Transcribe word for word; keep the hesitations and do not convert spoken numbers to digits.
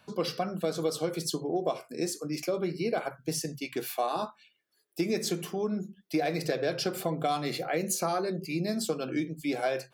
Super spannend, weil sowas häufig zu beobachten ist. Und ich glaube, jeder hat ein bisschen die Gefahr, Dinge zu tun, die eigentlich der Wertschöpfung gar nicht einzahlen, dienen, sondern irgendwie halt